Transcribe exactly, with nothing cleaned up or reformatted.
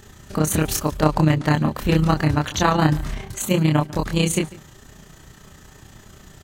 srpskog dokumentarnog filma Kajmakčalan, snimljenog po knjizi